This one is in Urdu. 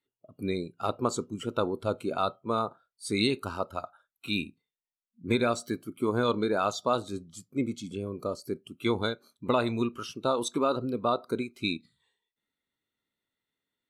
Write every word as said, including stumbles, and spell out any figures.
اپنی آتما سے پوچھا تھا وہ تھا کہ آتما سے یہ کہا تھا کہ میرا استتو کیوں ہے اور میرے آس پاس جتنی بھی چیزیں ہیں ان کا استتو کیوں ہے. بڑا ہی مول پرشن تھا. اس کے بعد ہم نے بات کری تھی